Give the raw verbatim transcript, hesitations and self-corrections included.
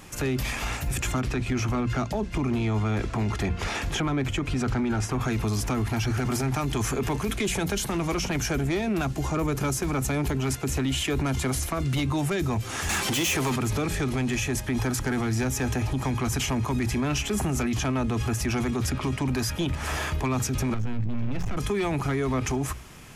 W czwartek już walka o turniejowe punkty. Trzymamy kciuki za Kamila Stocha i pozostałych naszych reprezentantów. Po krótkiej świąteczno-noworocznej przerwie na pucharowe trasy wracają także specjaliści od narciarstwa biegowego. Dziś w Oberstdorfie odbędzie się sprinterska rywalizacja techniką klasyczną kobiet i mężczyzn, zaliczana do prestiżowego cyklu Tour de Ski. Polacy tym razem w nim nie startują. Krajowa czołówka